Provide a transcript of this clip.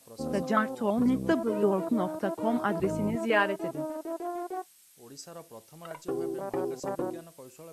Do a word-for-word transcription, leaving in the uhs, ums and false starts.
ଜାର nokta york nokta com adresini ziyaret edin। ଓଡ଼ିଶାର ପ୍ରଥମ ରାଜ୍ୟ ଭାବେ ମହାକାଶ ବିଜ୍ଞାନ କୌଶଳ